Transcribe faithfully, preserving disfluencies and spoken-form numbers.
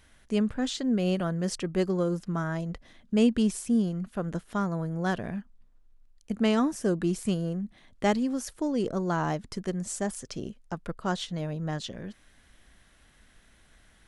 The impression made on Mister Bigelow's mind may be seen from the following letter. It may also be seen that he was fully alive to the necessity of precautionary measures.